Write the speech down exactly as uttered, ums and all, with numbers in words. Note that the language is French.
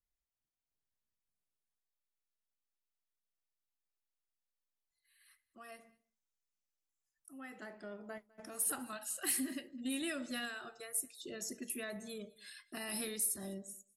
Ouais, ouais, d'accord, d'accord, ça marche. Lily ou bien, ou bien ce que tu, ce que tu as dit, euh, Harry Styles.